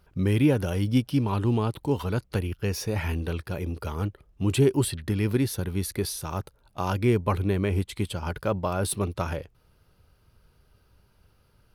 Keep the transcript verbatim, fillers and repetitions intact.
میری ادائیگی کی معلومات کو غلط طریقے سے ہینڈل کا امکان مجھے اس ڈیلیوری سروس کے ساتھ آگے بڑھنے میں ہچکچاہٹ کا باعث بنتا ہے۔